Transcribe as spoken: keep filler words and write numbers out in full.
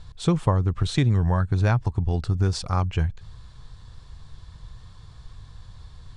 So far, the preceding remark is applicable to this object.